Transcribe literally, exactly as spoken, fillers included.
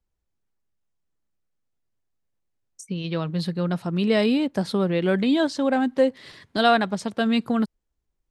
Sí, yo igual pienso que una familia ahí está súper bien. Los niños seguramente no la van a pasar tan bien como nosotros.